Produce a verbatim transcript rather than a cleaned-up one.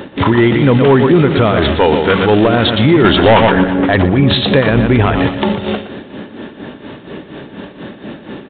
creating a more unitized vote that will last years longer, and we stand behind it.